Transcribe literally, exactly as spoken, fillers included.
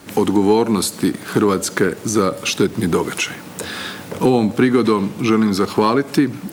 odgovornosti Hrvatske za štetni događaj. Ovom prigodom želim zahvaliti